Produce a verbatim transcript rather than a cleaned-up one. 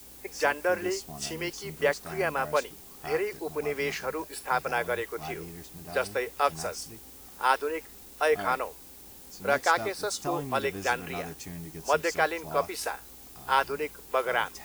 अलेक्जेन्डरले छिमेकी ब्याक्ट्रियामा पनि धेरै उपनिवेशहरू स्थापना गरेको थियो, जस्तै अक्सस, आधुनिक ऐखानो र काकेससको अलेक्जान्ड्रिया, मध्यकालीन कपिसा, आधुनिक बगराम।